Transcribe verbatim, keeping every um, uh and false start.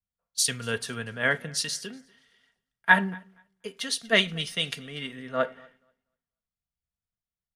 similar to an American system, and it just made me think immediately, like,